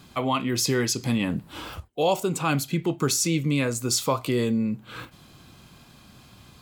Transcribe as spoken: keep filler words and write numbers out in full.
I want your serious opinion. Oftentimes people perceive me as this fucking